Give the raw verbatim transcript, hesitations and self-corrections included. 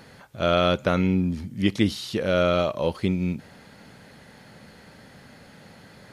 äh, dann wirklich äh, auch in